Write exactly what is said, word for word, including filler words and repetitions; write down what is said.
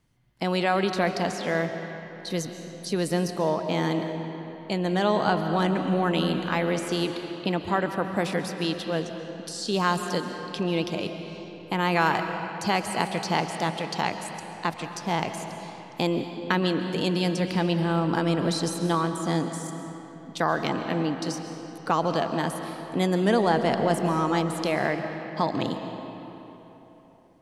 And we'd already drug tested her. She was, she was in school, and in the middle of one morning, I received, you know, part of her pressured speech was she has to communicate. And I got text after text after text after text. And, I mean, the Indians are coming home. I mean, it was just nonsense jargon. I mean, just gobbled up mess. And in the middle of it was, Mom, I'm scared. Help me.